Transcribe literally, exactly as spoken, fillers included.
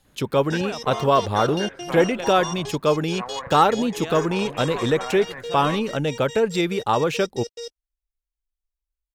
ચુકવણી અથવા ભાડું, ક્રેડિટ કાર્ડની ચુકવણી, કારની ચુકવણી અને ઇલેક્ટ્રિક, પાણી અને ગટર જેવી આવશ્યક